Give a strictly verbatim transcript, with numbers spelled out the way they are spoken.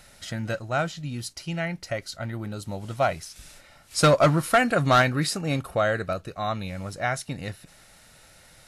that allows you to use T nine text on your Windows mobile device. So a friend of mine recently inquired about the Omnia and was asking if